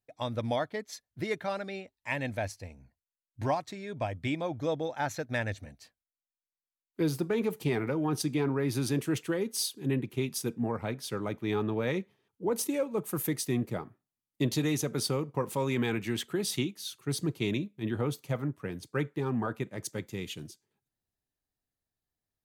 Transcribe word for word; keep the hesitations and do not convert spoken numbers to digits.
on the markets, the economy, and investing. Brought to you by B M O Global Asset Management. As the Bank of Canada once again raises interest rates and indicates that more hikes are likely on the way, what's the outlook for fixed income? In today's episode, portfolio managers Chris Heeks, Chris McKaney, and your host Kevin Prince break down market expectations.